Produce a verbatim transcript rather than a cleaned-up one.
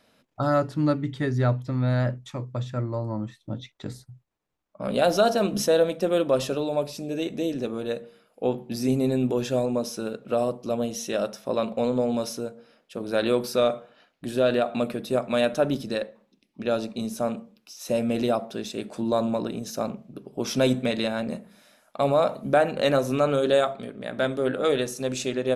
Hayatımda bir kez yaptım ve çok başarılı olmamıştım açıkçası. Ha, yani zaten seramikte böyle başarılı olmak için de değil, değil de böyle o zihninin boşalması, rahatlama hissiyatı falan onun olması çok güzel. Yoksa güzel yapma, kötü yapma ya tabii ki de birazcık insan sevmeli yaptığı şeyi, kullanmalı insan, hoşuna gitmeli yani. Ama ben en azından öyle yapmıyorum yani. Ben böyle öylesine bir şeyleri